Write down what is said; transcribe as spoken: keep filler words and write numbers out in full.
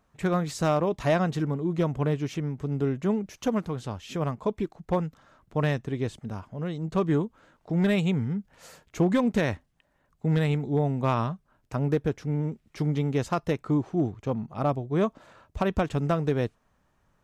최강시사로 다양한 질문, 의견 보내주신 분들 중 추첨을 통해서 시원한 커피 쿠폰 보내드리겠습니다. 오늘 인터뷰 국민의힘 조경태 국민의힘 의원과 당대표 중, 중징계 사태 그 후 좀 알아보고요. 팔이팔 전당대회